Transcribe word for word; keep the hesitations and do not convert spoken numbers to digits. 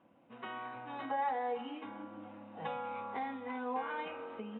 by you and the wifey.